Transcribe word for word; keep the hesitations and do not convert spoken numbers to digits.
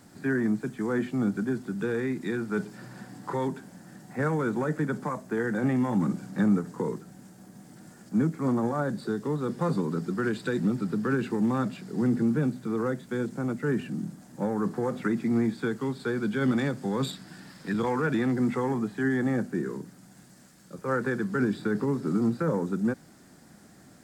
Syrian situation as it is today is that, quote, hell is likely to pop there at any moment, end of quote. Neutral and Allied circles are puzzled at the British statement that the British will march when convinced of the Reichswehr's penetration. All reports reaching these circles say the German Air Force is already in control of the Syrian airfield. Authoritative British circles themselves admit